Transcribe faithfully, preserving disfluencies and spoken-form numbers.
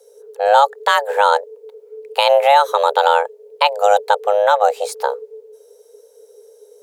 লকটাক হ্ৰদ কেন্দ্ৰীয় সমতলৰ এক গুৰুত্বপূৰ্ণ বৈশিষ্ট্য।